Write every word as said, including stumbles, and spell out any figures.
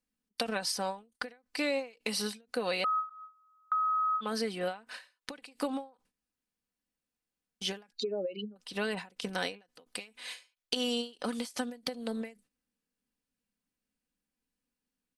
razón. Creo que eso es lo que voy a más de ayuda, porque como yo la quiero ver y no quiero dejar que nadie la toque, y honestamente no me